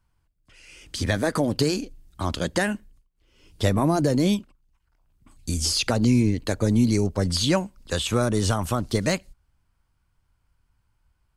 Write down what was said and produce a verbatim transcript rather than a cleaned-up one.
Puis il m'avait conté, entre-temps, qu'à un moment donné, il dit, tu connu, t'as connu Léopold Dion, le tueur des enfants de Québec?